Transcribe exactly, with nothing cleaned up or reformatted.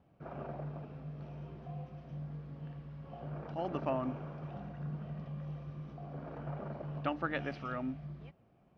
Hold the phone. Don't forget this room.